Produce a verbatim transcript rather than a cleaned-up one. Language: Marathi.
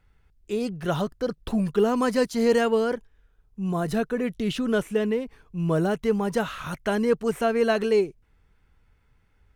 एक ग्राहक तर थुंकला माझ्या चेहऱ्यावर. माझ्याकडे टिश्यू नसल्याने मला ते माझ्या हाताने पुसावे लागले.